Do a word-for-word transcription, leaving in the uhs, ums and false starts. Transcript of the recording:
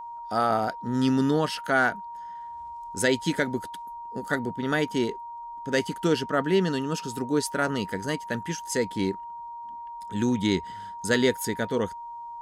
а, немножко зайти, как бы, как бы, понимаете, подойти к той же проблеме, но немножко с другой стороны. Как, знаете, там пишут всякие люди, за лекции которых